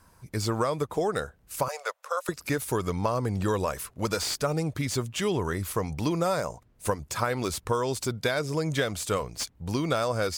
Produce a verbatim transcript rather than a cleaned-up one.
is around the corner. Find the perfect gift for the mom in your life with a stunning piece of jewelry from Blue Nile. From timeless pearls to dazzling gemstones, Blue Nile has